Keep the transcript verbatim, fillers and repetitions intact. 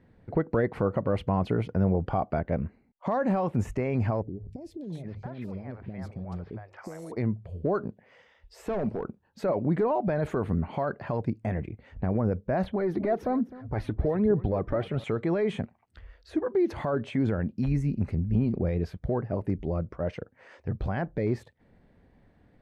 A quick break for a couple of sponsors, and then we'll pop back in. Heart health and staying healthy, especially when you have a family, when you have a family want to spend time with. So important. So important. So we could all benefit from heart healthy energy. Now, one of the best ways to get some, by supporting your blood pressure and circulation. SuperBeets Heart Chews are an easy and convenient way to support healthy blood pressure. They're plant-based,